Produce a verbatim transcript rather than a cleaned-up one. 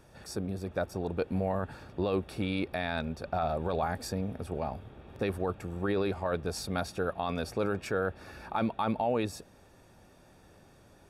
Some music that's a little bit more low-key and uh, relaxing as well. They've worked really hard this semester on this literature. I'm, I'm always